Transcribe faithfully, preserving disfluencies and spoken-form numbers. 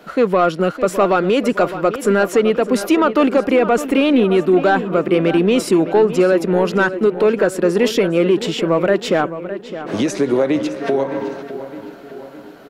и важных. По словам медиков, вакцинация недопустима только при обострении недуга. Во время ремиссии укол делать можно, но только с разрешения лечащего врача. Если говорить о